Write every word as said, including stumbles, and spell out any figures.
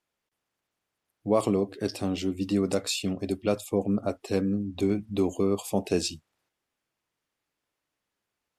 Warlock est un jeu vidéo d'action et de plateforme à thème de d'horreur fantasy.